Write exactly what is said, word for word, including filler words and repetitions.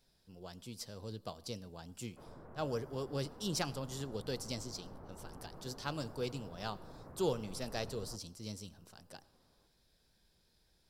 什么玩具车或者保健的玩具。但我我我印象中就是我对这件事情很反感，就是他们规定我要做女生该做的事情，这件事情很反感。